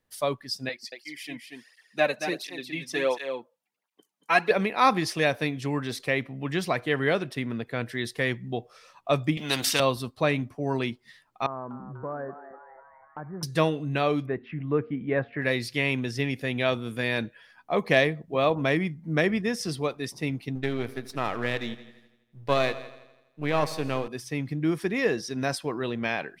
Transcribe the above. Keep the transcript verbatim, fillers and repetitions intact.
focus and execution, that attention, that attention to, detail. to detail. I, I mean, obviously, I think Georgia's capable, just like every other team in the country is capable of beating themselves, of playing poorly. Um, but I just don't know that you look at yesterday's game as anything other than, okay, well, maybe maybe this is what this team can do if it's not ready. But we also know what this team can do if it is, and that's what really matters.